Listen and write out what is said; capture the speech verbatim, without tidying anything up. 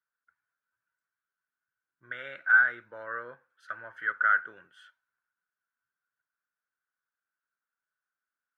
May I borrow some of your cartoons?